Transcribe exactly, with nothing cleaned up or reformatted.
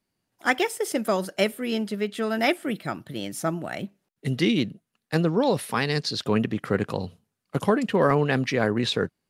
I guess this involves every individual and every company in some way. Indeed. And the role of finance is going to be critical. According to our own M G I research,